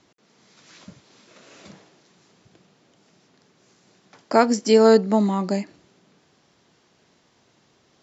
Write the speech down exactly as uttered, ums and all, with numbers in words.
как сделают бумагой